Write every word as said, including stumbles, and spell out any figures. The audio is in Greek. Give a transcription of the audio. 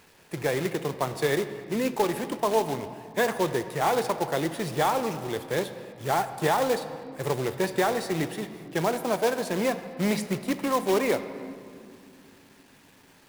την Καηλή και τον Παντσέρη, είναι η κορυφή του παγόβουνου. Έρχονται και άλλες αποκαλύψεις για άλλους βουλευτές, για και άλλες ευρωβουλευτές και άλλες συλλήψεις και μάλιστα αναφέρεται σε μια μυστική πληροφορία.